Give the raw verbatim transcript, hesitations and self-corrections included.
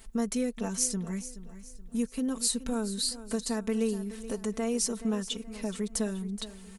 My dear Glastonbury, you cannot suppose that I believe that the days of magic have returned.